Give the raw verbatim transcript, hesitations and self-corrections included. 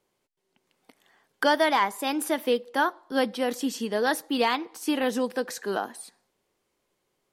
Quedarà sense efecte l'exercici de l'aspirant si resulta exclòs.